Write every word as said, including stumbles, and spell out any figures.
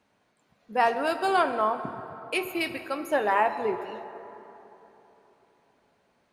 Valuable or not, if he becomes a liability,